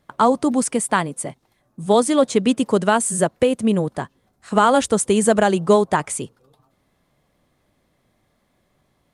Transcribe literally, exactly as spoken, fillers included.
Autobuske stanice. Vozilo će biti kod vas za pet minuta. Hvala što ste izabrali Go Taxi.